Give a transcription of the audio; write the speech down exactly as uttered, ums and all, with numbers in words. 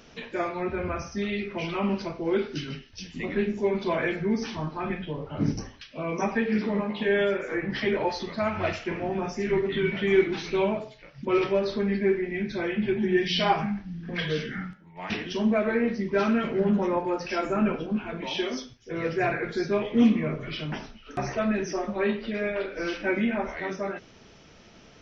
در مورد مسیح کاملا متفاوت بوده. من فکر میکنم تا امروز هم همینطور هست. من فکر میکنم که این خیلی آسان‌تر هست که ما مسیح رو بتونیم توی روستا باز کنیم ببینیم تا اینکه توی شهر اونو ببینیم. چون برای دیدن اون، ملاقات کردن اون همیشه در ابتدا اون میاد پیش ما. اصلا انسان‌هایی که طبیعی هستن